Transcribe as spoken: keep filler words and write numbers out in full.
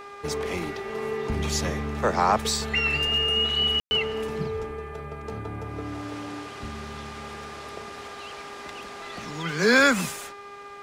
is paid, would you say? Perhaps. You live!